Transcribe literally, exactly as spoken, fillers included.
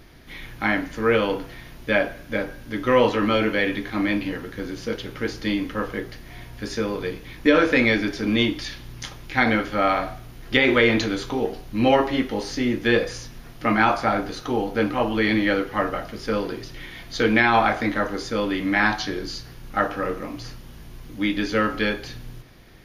I am thrilled that, that the girls are motivated to come in here because it's such a pristine, perfect facility. The other thing is it's a neat kind of uh, gateway into the school. More people see this from outside of the school than probably any other part of our facilities. So now I think our facility matches our programs. We deserved it.